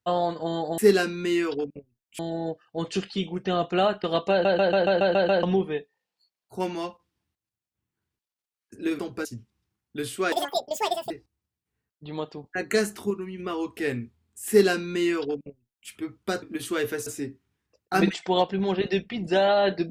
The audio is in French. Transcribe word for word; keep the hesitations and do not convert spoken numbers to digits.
en, en, C'est la meilleure au monde. en, en Turquie goûter un plat, t'auras pas, pas, pas- pas- pas- pas mauvais. Crois-moi, le temps passe. Le choix est... Dis-moi tout. La gastronomie marocaine, c'est la meilleure au monde. Tu peux pas... Le choix est facile. Ah, Mais tu pourras plus manger de pizza, de